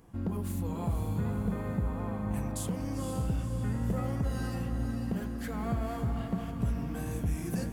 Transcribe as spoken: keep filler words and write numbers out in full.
will fall, and tomorrow may not come, but maybe the